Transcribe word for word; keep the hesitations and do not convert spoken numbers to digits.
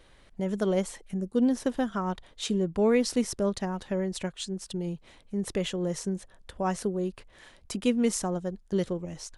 Nevertheless, in the goodness of her heart, she laboriously spelt out her instructions to me in special lessons twice a week to give Miss Sullivan a little rest.